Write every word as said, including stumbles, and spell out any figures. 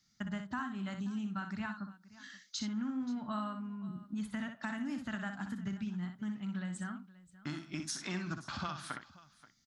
detaliile din limba greacă ce nu um, este, care nu este redat atât de bine în engleză. It's in the perfect